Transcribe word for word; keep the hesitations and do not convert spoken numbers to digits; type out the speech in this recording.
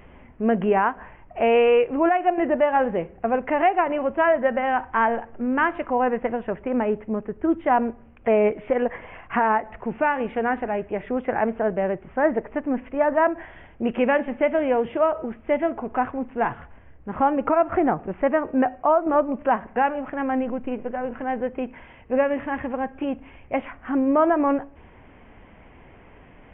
מגיע, ואולי גם נדבר על זה. אבל כרגע אני רוצה לדבר על מה שקורה בספר שופטים, ההתמוטטות שם של התקופה הראשונה של ההתיישבות של עם ישראל בארץ ישראל. זה קצת מפתיע גם, מכיוון שספר יהושע הוא ספר כל כך מוצלח. נכון? מכל הבחינות. זה ספר מאוד מאוד מוצלח, גם מבחינה מנהיגותית וגם מבחינה דתית וגם מבחינה חברתית. יש המון המון